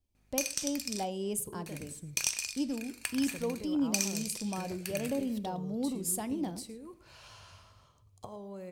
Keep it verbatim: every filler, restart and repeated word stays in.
Pectate ಲಯೇಸ್ ಆಗಿದೆ. ಇದು ಈ ಪ್ರೋಟೀನಿನಲ್ಲಿ ಸುಮಾರು ಎರಡರಿಂದ ಮೂರು ಸಣ್ಣ